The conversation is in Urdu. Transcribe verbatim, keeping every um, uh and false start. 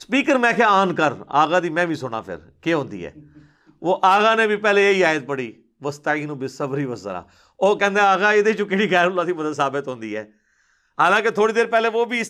سپیکر میں کیا آن کر آغا دی میں بھی سنا پھر کیا ہوتی ہے. وہ آغا نے بھی پہلے یہی آیت پڑھی وَاسْتَعِينُوا بِالصَّبْرِ وَالصَّلَاةِ. وہ کہتے ہیں آغا یہ جو کہڑی غیر اللہ کی مدد ثابت ہوتی ہے. حالانکہ تھوڑی دیر پہلے وہ بھی اس